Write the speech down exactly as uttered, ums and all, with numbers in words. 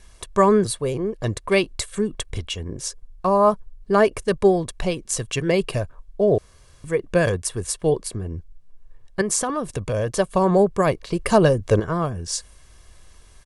bronzewing and great fruit pigeons are, like the bald pates of Jamaica, all favourite birds with sportsmen, and some of the birds are far more brightly coloured than ours.